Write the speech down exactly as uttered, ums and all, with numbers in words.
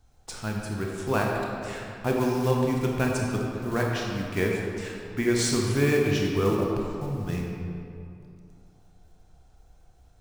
Time to reflect. I will love you the better for the correction you give. Be as severe as you will upon me.